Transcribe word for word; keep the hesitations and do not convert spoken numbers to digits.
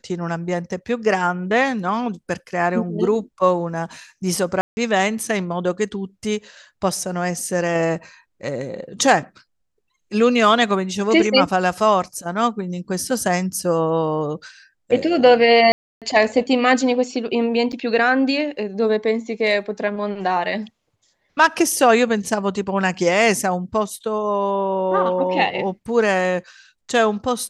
in un ambiente più grande, no? Per creare un mm-hmm. gruppo una, di sopravvivenza in modo che tutti possano essere, eh, cioè l'unione, come dicevo sì, prima, sì. fa la forza, no? Quindi in questo senso... Eh... E tu dove, cioè se ti immagini questi ambienti più grandi, dove pensi che potremmo andare? Ma che so, io pensavo tipo una chiesa, un posto, ah, okay. oppure... Cioè un posto